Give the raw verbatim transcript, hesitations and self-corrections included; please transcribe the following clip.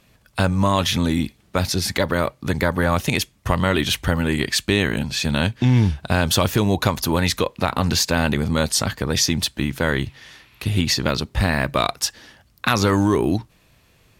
uh, marginally better than Gabriel, than Gabriel. I think it's primarily just Premier League experience, you know. Mm. Um, so I feel more comfortable when he's got that understanding with Mertesacker. They seem to be very cohesive as a pair, but as a rule,